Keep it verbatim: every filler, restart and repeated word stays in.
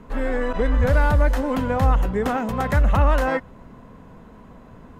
من غير ما اكون لوحدي مهما كان حواليا.